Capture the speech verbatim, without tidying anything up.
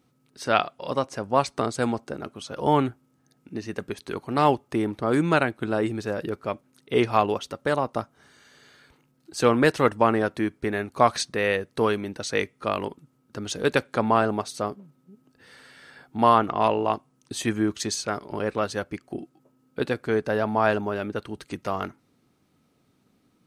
sä otat sen vastaan semmoitteena kuin se on, niin siitä pystyy joko nauttimaan, mutta mä ymmärrän kyllä ihmisiä, joka ei halua sitä pelata. Se on Metroidvania-tyyppinen kaksi D-toimintaseikkailu tämmöisessä ötökkämaailmassa, maan alla, syvyyksissä on erilaisia pikku ötököitä ja maailmoja, mitä tutkitaan.